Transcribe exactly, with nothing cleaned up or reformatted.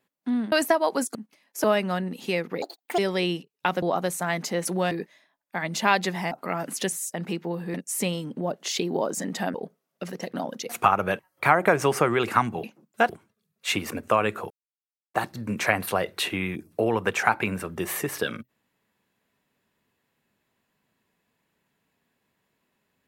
Mm. So is that what was going on here, Rick? Clearly other other scientists were are in charge of grants just and people who are seeing what she was in terms of the technology. It's part of it. Kariko is also really humble. That she's methodical. That didn't translate to all of the trappings of this system.